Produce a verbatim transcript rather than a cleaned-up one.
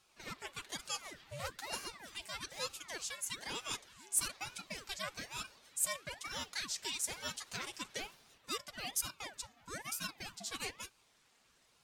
सरपंच मिलकर जाते हैं, सरपंच आकाश का ही समाज कार्य करते हैं, वर्तमान सरपंच, पूर्व सरपंच शराब